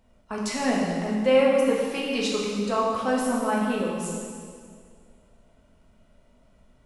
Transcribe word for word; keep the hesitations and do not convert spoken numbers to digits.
I turned, and there was the fiendish-looking dog close on my heels.